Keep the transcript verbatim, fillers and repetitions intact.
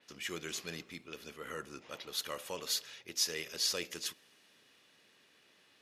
I'm sure there's many people who have never heard of the Battle of Scarfolus. It's a, a site that's